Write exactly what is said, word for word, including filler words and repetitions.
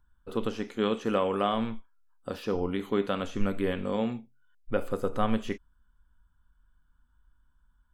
התוצאות השקריות של העולם אשר הוליכו את האנשים לגיהנום בהפצתם את שקר